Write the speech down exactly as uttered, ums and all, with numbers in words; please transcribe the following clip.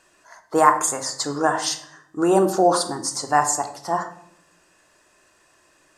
the Axis to rush reinforcements to their sector.